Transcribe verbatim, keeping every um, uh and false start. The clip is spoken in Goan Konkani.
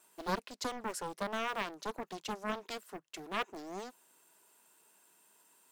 जाल्यार किचन बसयतना रांदचे कुटीची वणटी फुटच्यो नात न्ही?